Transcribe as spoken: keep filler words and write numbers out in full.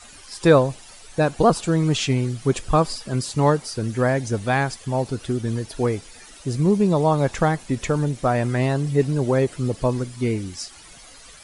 Still, that blustering machine, which puffs and snorts and drags a vast multitude in its wake, is moving along a track determined by a man hidden away from the public gaze.